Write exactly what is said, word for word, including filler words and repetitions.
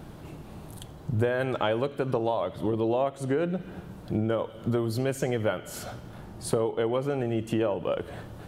Then I looked at the logs. Were the logs good? No, there was missing events. So it wasn't an E T L bug.